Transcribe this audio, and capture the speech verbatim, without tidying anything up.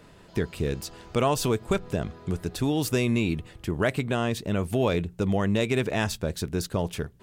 their kids, but also equip them with the tools they need to recognize and avoid the more negative aspects of this culture.